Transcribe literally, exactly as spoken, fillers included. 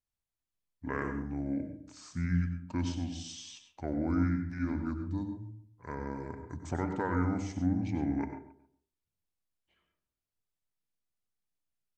لأنه في قصص قوية جدا. آه، اتفرجت على جيم اوف ثرونز ولا لأ؟